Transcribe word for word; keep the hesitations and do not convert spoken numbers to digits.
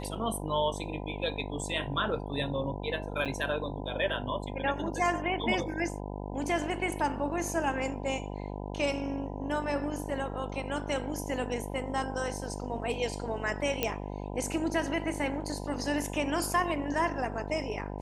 Eso no, no significa que tú seas malo estudiando o no quieras realizar algo en tu carrera, ¿no? Pero muchas veces, no es, muchas veces tampoco es solamente que no me guste lo, o que no te guste lo que estén dando esos como ellos como materia. Es que muchas veces hay muchos profesores que no saben dar la materia.